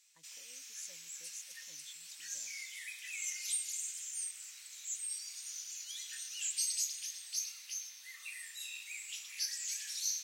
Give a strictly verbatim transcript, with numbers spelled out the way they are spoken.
I call the Senator's attention to them.